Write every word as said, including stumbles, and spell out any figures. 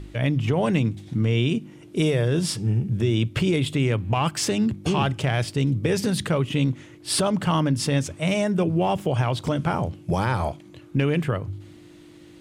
And joining me is mm-hmm. the P H D of boxing, mm. podcasting, business coaching, some common sense, and the Waffle House, Clint Powell. Wow. New intro.